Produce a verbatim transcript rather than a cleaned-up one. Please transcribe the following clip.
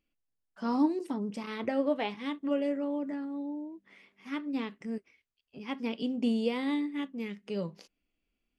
Không, phòng trà đâu có phải hát bolero đâu. Hát nhạc hát nhạc indie á, hát nhạc kiểu